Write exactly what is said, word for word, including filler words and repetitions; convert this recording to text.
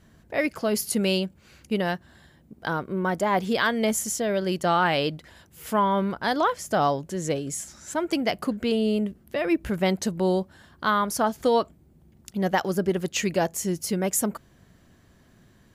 very close to me. You know, um, my dad, he unnecessarily died from a lifestyle disease, something that could be very preventable. Um, so I thought, you know, that was a bit of a trigger to, to make some